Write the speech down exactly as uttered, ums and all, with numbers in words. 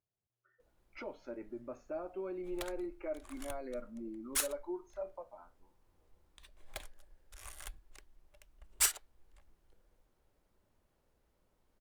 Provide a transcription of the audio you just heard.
Ciò sarebbe bastato a eliminare il cardinale armeno dalla corsa al papato.